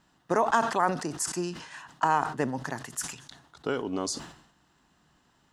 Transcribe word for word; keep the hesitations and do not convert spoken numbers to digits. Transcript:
proatlantický a demokratický. Kto je od nás